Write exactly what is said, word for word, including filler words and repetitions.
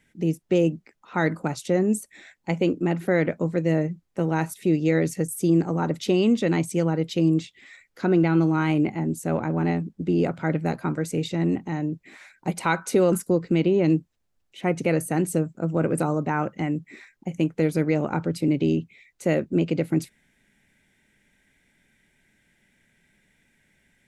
these big, hard questions. I think Medford over the, the last few years has seen a lot of change, and I see a lot of change coming down the line. And so I want to be a part of that conversation. And I talked to a school committee and tried to get a sense of, of what it was all about. And I think there's a real opportunity to make a difference.